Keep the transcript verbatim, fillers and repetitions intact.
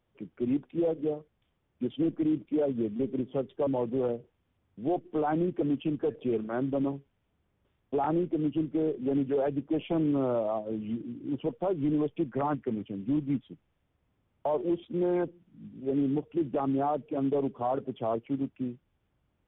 कि करीब किया गया, किसने करीब किया, ये भी एक रिसर्च का मौजू है। वो प्लानिंग कमीशन का चेयरमैन बना। प्लानिंग कमीशन के यानी जो एजुकेशन उस वक्त था यूनिवर्सिटी ग्रांट कमीशन यूजीसी, और उसने यानी मुख्तलिफ जामियात के अंदर उखाड़ पिछाड़ शुरू की।